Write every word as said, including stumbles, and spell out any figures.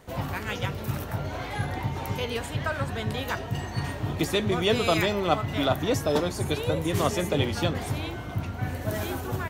Están allá. Que Diosito los bendiga. Y que estén viviendo porque, también la, porque... la fiesta. Yo sé que sí, están viendo sí, así en sí, televisión. Sí.